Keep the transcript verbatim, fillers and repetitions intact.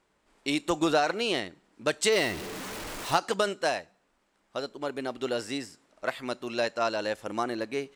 ईद तो गुजारनी है, बच्चे हैं, हक बनता है। हज़रत उमर बिन अब्दुल अज़ीज़ रहमतुल्लाह ताला अलैह फरमाने लगे